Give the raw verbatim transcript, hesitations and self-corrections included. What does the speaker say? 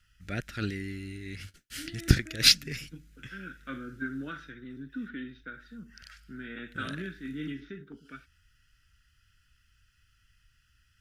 battre les, les trucs achetés. Ah bah deux mois c'est rien du tout, félicitations. Mais tant ouais. mieux, c'est bien utile pour passer.